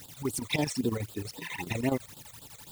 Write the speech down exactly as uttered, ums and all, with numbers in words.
with some casting directors, and they're